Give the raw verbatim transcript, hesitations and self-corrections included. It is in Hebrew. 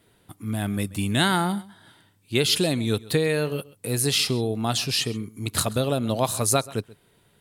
מהמדינה יש להם יותר איזשהו משהו שמתחבר להם נורא חזק